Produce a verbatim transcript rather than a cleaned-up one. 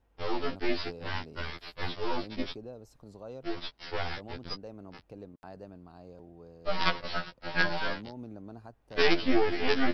انا كنت يعني عندي كده بس كنت صغير. فمؤمن كان دايما هو بيتكلم معايا دايما معايا، وكان مؤمن لما انا حتى